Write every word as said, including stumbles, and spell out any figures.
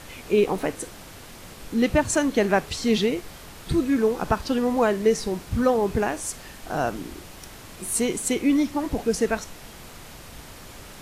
Et en fait, les personnes qu'elle va piéger, tout du long, à partir du moment où elle met son plan en place, euh, c'est uniquement pour que ces personnes